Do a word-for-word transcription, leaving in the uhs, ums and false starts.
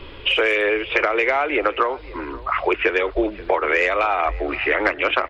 será legal y en otros, a juicio de O C U, bordea la publicidad engañosa.